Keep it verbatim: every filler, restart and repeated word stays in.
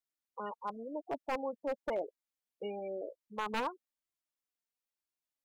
a, a mí me cuesta mucho ser eh, mamá